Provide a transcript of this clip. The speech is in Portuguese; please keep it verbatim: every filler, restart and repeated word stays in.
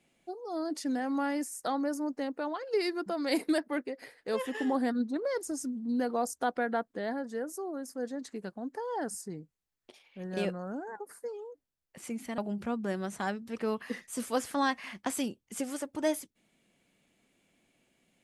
Emocionante, né? Mas ao mesmo tempo é um alívio também, né? Porque eu fico morrendo de medo se esse negócio tá perto da terra. Jesus, falei, gente, o que que acontece? Ele Eu, não é o fim. Sincero, algum problema, sabe? Porque eu, se fosse falar, assim, se você pudesse